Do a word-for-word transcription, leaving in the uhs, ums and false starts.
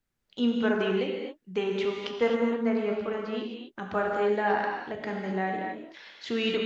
imperdible. De hecho, ¿qué te recomendaría por allí? Aparte de la, la Candelaria, subir